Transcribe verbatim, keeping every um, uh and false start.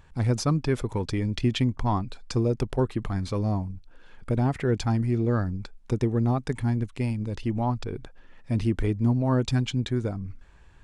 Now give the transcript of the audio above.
I had some difficulty in teaching Pont to let the porcupines alone, but after a time he learned that they were not the kind of game that he wanted, and he paid no more attention to them.